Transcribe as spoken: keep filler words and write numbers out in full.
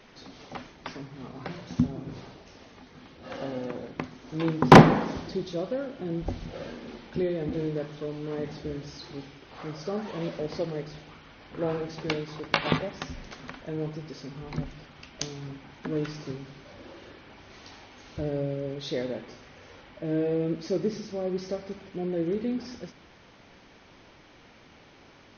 somehow. So, uh, means to each other, and clearly I'm doing that from my experience with Constant and also my ex- long experience with the podcast, and wanted to somehow have um, ways to uh, share that. Um, so this is why we started Monday readings.